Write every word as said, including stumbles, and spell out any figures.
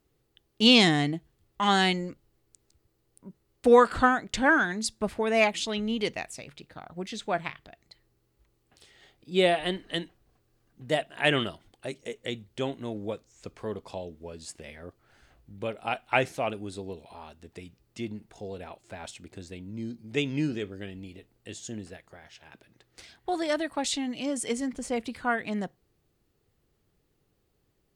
in on four current turns before they actually needed that safety car, which is what happened. Yeah, and, and that, I don't know. I, I, I don't know what the protocol was there, but I, I thought it was a little odd that they didn't pull it out faster because they knew they knew they were going to need it as soon as that crash happened. Well, the other question is, isn't the safety car in the